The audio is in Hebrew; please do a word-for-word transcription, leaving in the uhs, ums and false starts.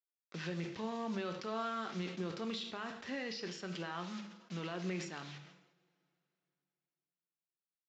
ומפה, מאותו, מאותו משפט של סנדלר, נולד מיזם.